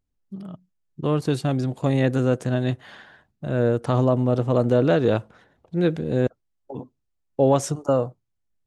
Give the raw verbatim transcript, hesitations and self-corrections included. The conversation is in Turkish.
Ha, doğru söylüyorsun. Ha, bizim Konya'da zaten hani e, tahlamları falan derler ya. Şimdi e, o- ovasında